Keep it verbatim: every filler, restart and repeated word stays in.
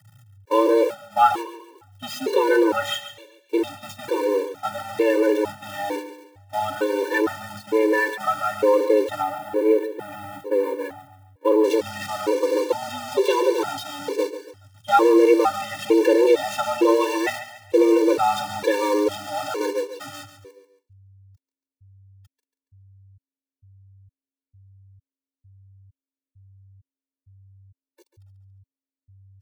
और किसी कारणवश मैच दौड़ते और मुझे पकड़ा तो क्या बता क्या वो मेरी बात यकीन करेंगे? उन्होंने बताया कि हाँ